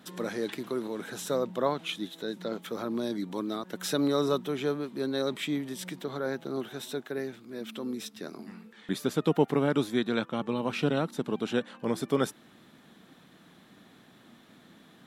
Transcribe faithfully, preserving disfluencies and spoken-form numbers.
z Prahy jakýkoliv orchestr, ale proč, když tady ta filharmonie je výborná, tak jsem měl za to, že je nejlepší, vždycky to hraje ten orchestr, který je v tom místě. No. Když jste se to poprvé dozvěděl, jaká byla vaše reakce, protože ono se to nestalo.